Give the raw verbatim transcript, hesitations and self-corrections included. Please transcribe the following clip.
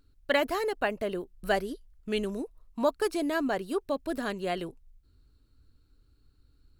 ప్రధాన పంటలు వరి, మినుము, మొక్కజొన్న మరియు పప్పుధాన్యాలు.